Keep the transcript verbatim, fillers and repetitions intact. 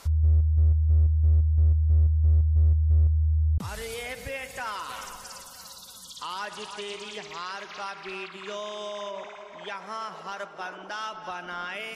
अरे बेटा, आज तेरी हार का वीडियो यहाँ हर बंदा बनाए।